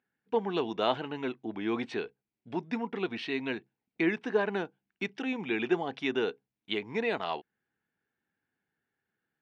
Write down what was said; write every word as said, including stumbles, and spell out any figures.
ഒപ്പമുള്ള ഉദാഹരണങ്ങൾ ഉപയോഗിച്ച് ബുദ്ധിമുട്ടുള്ള വിഷയങ്ങൾ എഴുത്തുകാരന് ഇത്രയും ലളിതമാക്കിയത് എങ്ങനെയാണാവും?